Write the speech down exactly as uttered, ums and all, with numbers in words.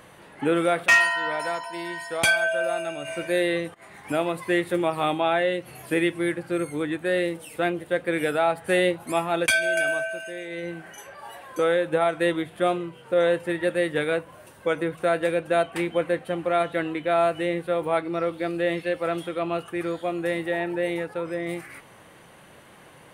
दुर्गा क्षमा शिवरात्रि स्वाहा सदा नमस्ते नमस्ते च महामाये श्रीपीठ सुरपूजिते शंख चक्र गदास्ते महालक्ष्मी नमस्ते। तोय धारते विश्वम तोय सृजते जगत प्रतिष्ठा जगद्धात्री प्रत्यक्षं परा चंडिका देहि सौभाग्यमरोग्यम देहि से परम सुखमस्ति रूपम देहि जयं देहि यशो देहि